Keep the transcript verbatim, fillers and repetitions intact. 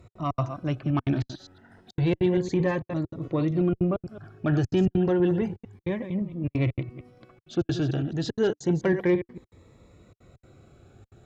uh, like minus. So here you will see that uh, positive number, but the same number will be here in negative. So this is done. This is a simple trick